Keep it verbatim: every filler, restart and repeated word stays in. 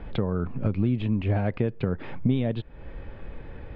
or a Legion jacket, or me, I just